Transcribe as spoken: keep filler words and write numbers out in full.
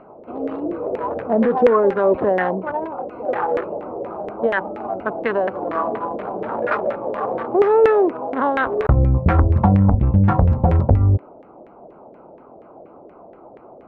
And the door is open. Yeah, let's do this. Woo-hoo!